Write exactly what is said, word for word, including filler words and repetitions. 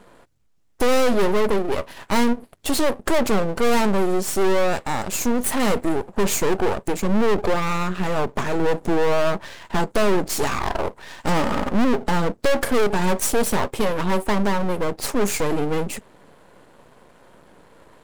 对，野味的野，嗯，就是各种各样的一些呃蔬菜，比如或水果，比如说木瓜，还有白萝卜，还有豆角，呃木呃都可以把它切小片，然后放到那个醋水里面去